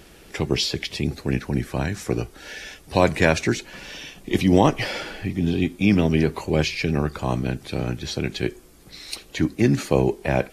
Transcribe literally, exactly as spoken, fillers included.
October sixteenth, twenty twenty-five for the podcasters. If you want, you can email me a question or a comment. Uh, just send it to, to info at